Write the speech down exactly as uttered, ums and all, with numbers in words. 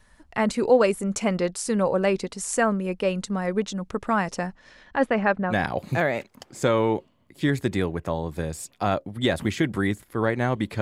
and who always intended, sooner or later, to sell me again to my original proprietor, as they have now. Now. All right. So here's the deal with all of this. Uh, yes, we should breathe for right now because